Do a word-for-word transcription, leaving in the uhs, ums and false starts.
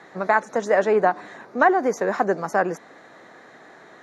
ما بيعطي تجزئة جيدة، ما الذي سيحدد مسار